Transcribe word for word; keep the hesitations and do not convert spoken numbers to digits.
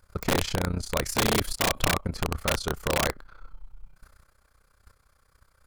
applications. Like, say you stop talking to a professor for like